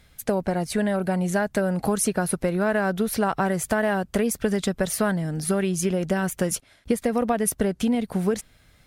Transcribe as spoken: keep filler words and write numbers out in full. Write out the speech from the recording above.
Această operațiune organizată în Corsica Superioară a dus la arestarea a treisprezece persoane în zorii zilei de astăzi. Este vorba despre tineri cu vârste